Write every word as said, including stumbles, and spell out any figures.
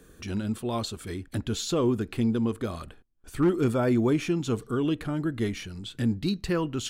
and philosophy, and to sow the kingdom of God. Through evaluations of early congregations and detailed descriptions